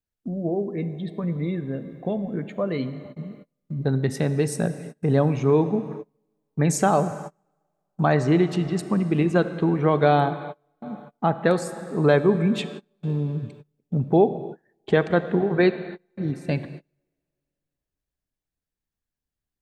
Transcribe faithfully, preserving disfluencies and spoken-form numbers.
O WoW, ele disponibiliza, como eu te falei, dando B C N B certo, ele é um jogo mensal, mas ele te disponibiliza tu jogar até o level vinte, um, um pouco, que é para tu ver isso.